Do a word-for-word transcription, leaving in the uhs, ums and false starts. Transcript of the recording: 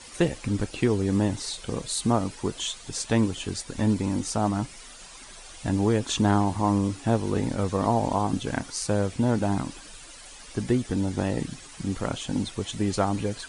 thick and peculiar mist or smoke which distinguishes the Indian summer, and which now hung heavily over all objects, served no doubt to deepen the vague impressions which these objects